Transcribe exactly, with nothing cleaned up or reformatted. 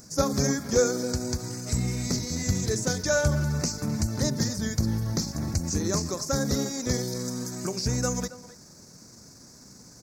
Sors du pieu, il est cinq heures, et puis zut, c'est encore cinq minutes, plongé dans mes...